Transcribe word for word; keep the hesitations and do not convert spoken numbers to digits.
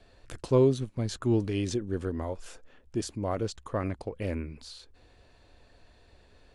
The close of my school days at Rivermouth, this modest chronicle ends.